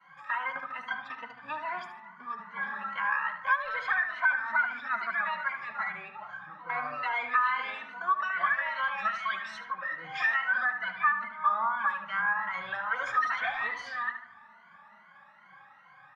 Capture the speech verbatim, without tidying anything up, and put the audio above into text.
Decided to visit chicken fingers with my dad. That was a short, short, short, short, super bad birthday party. And I flew by. Why are you not dressed like Superman? Because that's a birthday party. Oh my god, I love it. This is James.